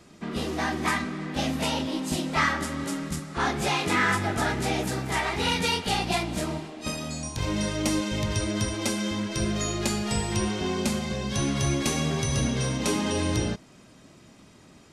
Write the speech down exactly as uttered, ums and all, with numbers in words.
In donna, che felicità, oggi è nato il buon Gesù tra la neve che viene giù.